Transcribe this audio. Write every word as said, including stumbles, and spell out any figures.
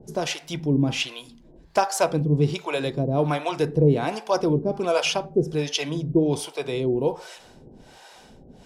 Asta și tipul mașinii. Taxa pentru vehiculele care au mai mult de trei ani poate urca până la șaptesprezece mii două sute de euro,